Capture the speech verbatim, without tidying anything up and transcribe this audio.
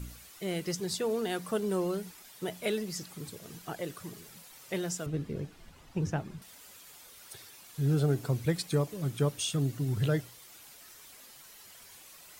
øh, destinationen er jo kun noget med alle visitkontorerne og alle kommunerne. Ellers så vil det jo ikke hænge sammen. Det lyder som et komplekst job, og job, som du heller ikke